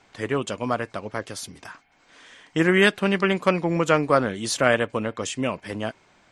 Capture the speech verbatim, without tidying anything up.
데려오자고 말했다고 밝혔습니다. 이를 위해 토니 블링컨 국무장관을 이스라엘에 보낼 것이며